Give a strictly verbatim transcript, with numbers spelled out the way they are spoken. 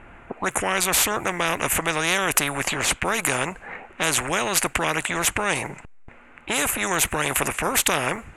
requires a certain amount of familiarity with your spray gun as well as the product you are spraying. If you are spraying for the first time,